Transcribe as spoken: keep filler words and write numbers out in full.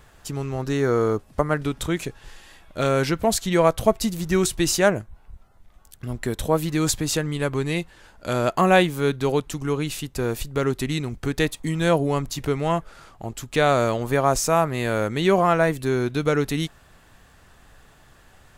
qui m'ont demandé euh, pas mal d'autres trucs. Euh, je pense qu'il y aura trois petites vidéos spéciales. Donc euh, trois vidéos spéciales mille abonnés. Euh, un live de Road to Glory fit, euh, fit Balotelli. Donc peut-être une heure ou un petit peu moins. En tout cas, euh, on verra ça. Mais, euh, mais il y aura un live de, de Balotelli.